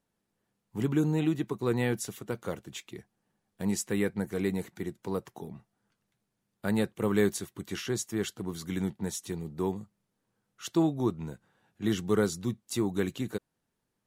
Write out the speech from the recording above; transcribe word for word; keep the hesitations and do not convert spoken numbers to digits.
Влюбленные люди поклоняются фотокарточке. Они стоят на коленях перед платком. Они отправляются в путешествие, чтобы взглянуть на стену дома. Что угодно, лишь бы раздуть те угольки,